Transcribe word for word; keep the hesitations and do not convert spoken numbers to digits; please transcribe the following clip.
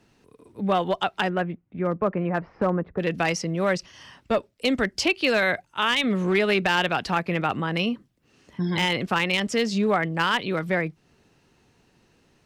well, well, I love your book, and you have so much good advice in yours. But in particular, I'm really bad about talking about money mm-hmm. and finances. You are not. You are very